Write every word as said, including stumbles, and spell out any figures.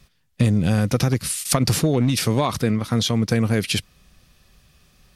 En uh, dat had ik van tevoren niet verwacht. En we gaan zo meteen nog eventjes